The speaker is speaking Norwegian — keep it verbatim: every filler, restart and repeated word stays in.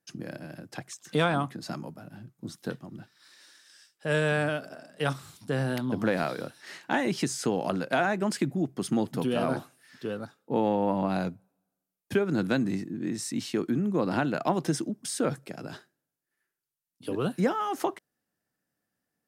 så mye tekst. Ja, ja. Så jeg må bare konsentrere meg om det. Uh, ja, det må... Det ble jeg å gjøre. Jeg er ikke så alle... Jeg er ganske god på smalltalk. Du er det. Du er det. Og jeg prøver nødvendigvis ikke å unngå det heller. Av og til så oppsøker jeg det. Gjør du det? Ja, faktisk.